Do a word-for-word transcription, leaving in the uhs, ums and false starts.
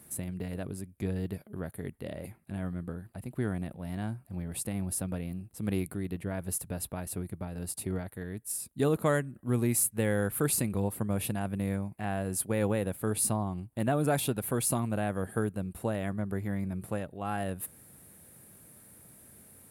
same day. That was a good record day. And I remember, I think we were in Atlanta and we were staying with somebody and somebody agreed to drive us to Best Buy so we could buy those two records. Yellowcard released their first single for Motion Avenue as Way Away, the first song. And that was actually the first song that I ever heard them play. I remember hearing them play it live